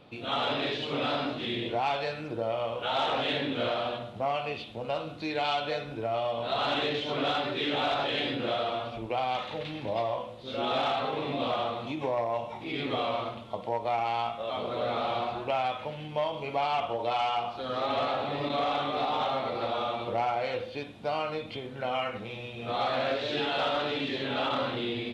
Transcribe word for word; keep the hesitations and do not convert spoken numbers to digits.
राजेंद्र राजेंद्र नानिष्पुनन्ति राजेंद्र नानिष्पुनन्ति राजेंद्र सुराकुंभ सुराकुंभ इव इव अपगा अपगा सुराकुंभ मिवापगा सुराकुंभ मिवापगा प्रायश्चित्तानि चिन्नानि प्रायश्चित्तानि चिन्नानि